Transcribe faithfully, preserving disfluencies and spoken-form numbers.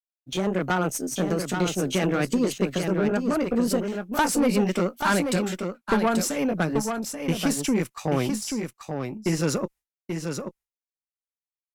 gender balances and those traditional gender ideas, because the women have money. But there's a fascinating little anecdote. The one I'm saying about this, the history of coins is as is as